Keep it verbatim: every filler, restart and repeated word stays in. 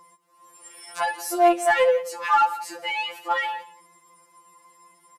I'm so excited to have today flying.